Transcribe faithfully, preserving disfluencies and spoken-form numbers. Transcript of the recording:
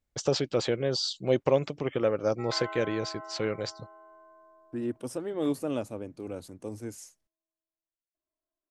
estas situaciones muy pronto porque la verdad no sé qué haría si te soy honesto. Sí, pues a mí me gustan las aventuras, entonces